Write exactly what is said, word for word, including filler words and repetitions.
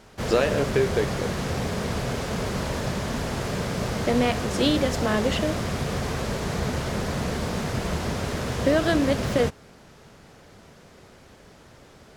Sei ein Filmfexer. Bemerken Sie das Magische? Höre mit Film.